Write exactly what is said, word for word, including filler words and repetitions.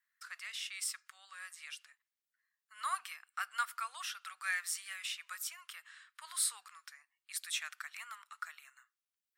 сходящиеся полы одежды. Ноги, одна в калоше, другая в зияющей ботинке, полусогнуты и стучат коленом о колено.